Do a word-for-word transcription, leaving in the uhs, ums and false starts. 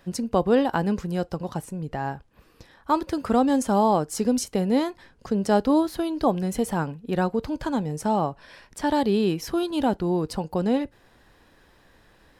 명칭법을 아는 분이었던 것 같습니다. 아무튼 그러면서 지금 시대는 군자도 소인도 없는 세상이라고 통탄하면서 차라리 소인이라도 정권을